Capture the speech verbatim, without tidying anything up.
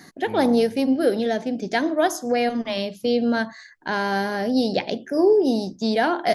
Rất là Ừ. nhiều phim, ví dụ như là phim Thị trấn Roswell này, phim ờ, cái gì giải cứu gì gì đó.